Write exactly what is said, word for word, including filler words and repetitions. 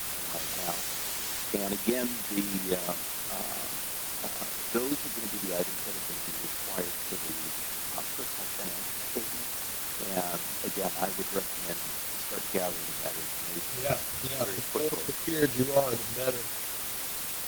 Uh, and again, the uh, uh, uh, those are going to be the items that are going to be required for the uh, personal financial statement. And again, I would recommend start gathering that information. Yeah, yeah. The more prepared you are, the better.